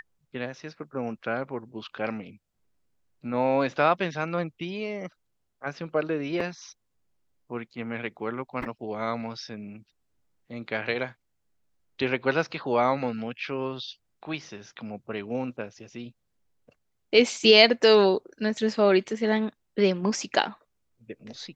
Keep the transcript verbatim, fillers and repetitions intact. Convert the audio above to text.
Gracias por preguntar, por buscarme. No, estaba pensando en ti eh, hace un par de días, porque me recuerdo cuando jugábamos en, en carrera. ¿Te recuerdas que jugábamos muchos quizzes, como preguntas y así, Es cierto, nuestros favoritos eran de música. de música?